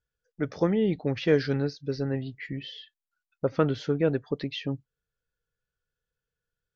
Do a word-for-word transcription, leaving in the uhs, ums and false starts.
Le premier est confié à Jonas Basanavičius afin de sauvegarde et protection.